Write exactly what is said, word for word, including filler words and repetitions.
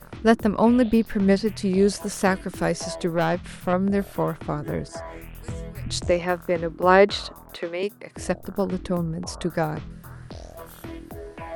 Let them only be permitted to use the sacrifices derived from their forefathers, which they have been obliged to make acceptable atonements to God.